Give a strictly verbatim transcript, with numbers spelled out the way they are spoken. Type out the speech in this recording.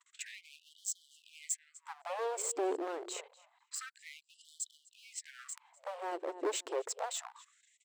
They state lunch. They have a fish cake special.